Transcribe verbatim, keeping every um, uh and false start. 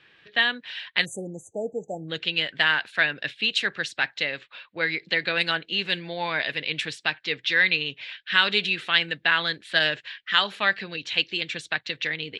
them. And so in the scope of them looking at that from a feature perspective, where you're, they're going on even more of an introspective journey, how did you find the balance of how far can we take the introspective journey that